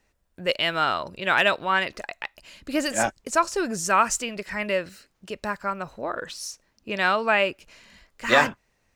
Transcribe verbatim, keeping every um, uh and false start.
the M O. You know, I don't want it to, I, because it's yeah. it's also exhausting to kind of get back on the horse. You know, like, God, yeah.